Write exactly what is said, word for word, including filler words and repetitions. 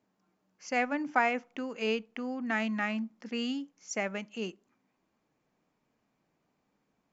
seven five two eight two nine nine three seven eight